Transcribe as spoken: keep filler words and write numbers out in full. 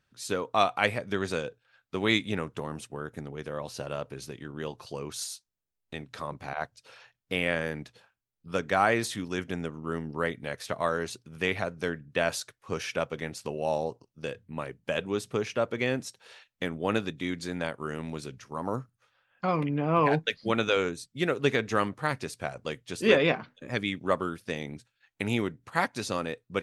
So uh, I had there was a the way you know dorms work and the way they're all set up is that you're real close and compact, and the guys who lived in the room right next to ours, they had their desk pushed up against the wall that my bed was pushed up against, and one of the dudes in that room was a drummer. Oh no! He had, like one of those, you know, like a drum practice pad, like just yeah, like yeah, heavy rubber things, and he would practice on it, but